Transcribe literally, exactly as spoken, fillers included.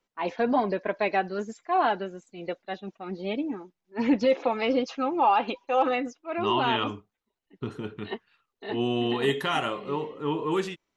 Aí foi bom, deu pra pegar duas escaladas, assim, deu pra juntar um dinheirinho. De fome a gente não morre, pelo menos por uns Não anos. mesmo. O, e, cara, eu, eu, hoje